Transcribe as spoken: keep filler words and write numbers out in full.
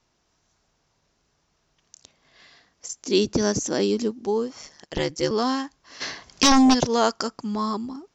Встретила свою любовь, родила и умерла как мама.